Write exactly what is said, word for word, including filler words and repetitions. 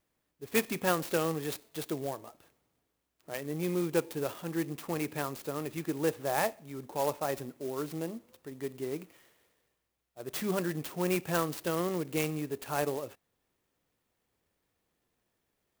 The fifty-pound stone was just, just a warm-up. Right? And then you moved up to the one hundred twenty pound stone. If you could lift that, you would qualify as an oarsman. It's a pretty good gig. Uh, the two hundred twenty pound stone would gain you the title of